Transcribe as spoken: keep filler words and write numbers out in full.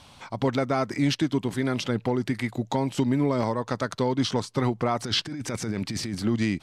A podľa dát Inštitútu finančnej politiky ku koncu minulého roka takto odišlo z trhu práce štyridsaťsedem tisíc ľudí.